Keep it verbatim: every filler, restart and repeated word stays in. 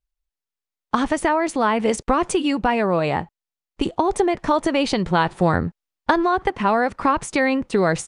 Office Hours Live is brought to you by Aroya, the ultimate cultivation platform. Unlock the power of crop steering through our